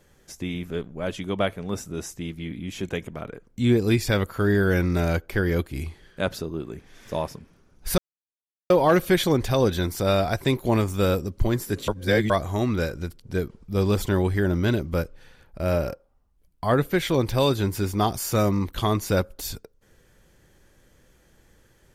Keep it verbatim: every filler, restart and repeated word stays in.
Steve, as you go back and listen to this, Steve, you, you should think about it. You at least have a career in uh, karaoke. Absolutely. It's awesome. So, so artificial intelligence, uh, I think one of the, the points that you brought home that, that, that the listener will hear in a minute, but uh, artificial intelligence is not some concept